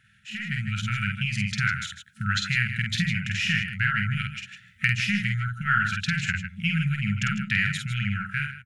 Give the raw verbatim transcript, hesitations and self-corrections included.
Shaving was not an easy task, for his hand continued to shake very much, and shaving requires attention even when you don't dance while you are at it.